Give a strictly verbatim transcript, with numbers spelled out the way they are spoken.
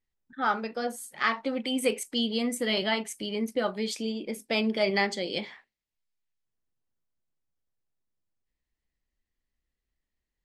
हाँ, because activities experience रहेगा, experience भी ऑब्वियसली स्पेंड करना चाहिए।